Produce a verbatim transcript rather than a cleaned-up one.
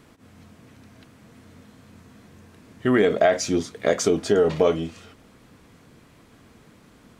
Here we have Axial's Exo Terra buggy.